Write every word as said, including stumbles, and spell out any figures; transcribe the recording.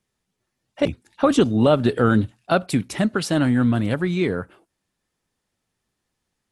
Hey, how would you love to earn up to ten percent on your money every year